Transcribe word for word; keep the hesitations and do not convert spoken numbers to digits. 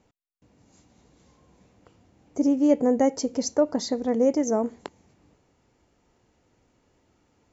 привет на датчике штока шевроле резо